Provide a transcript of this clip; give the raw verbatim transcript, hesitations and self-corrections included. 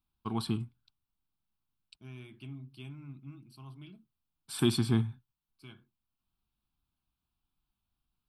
algo así. Eh, ¿quién, quién? Mm, ¿Son los Mille? Sí, sí, sí. Sí.